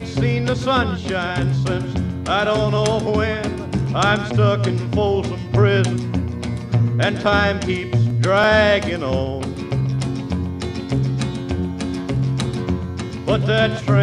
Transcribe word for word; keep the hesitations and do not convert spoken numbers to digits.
Seen the sunshine since I don't know when. I'm stuck in Folsom Prison and time keeps dragging on. But that train